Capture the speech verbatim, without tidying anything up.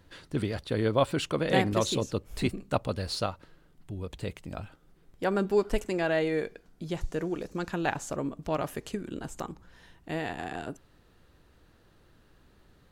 Det vet jag ju. Varför ska vi ägna Nej, oss åt att titta på dessa bouppteckningar? Ja, men bouppteckningar är ju jätteroligt. Man kan läsa dem bara för kul nästan. Eh,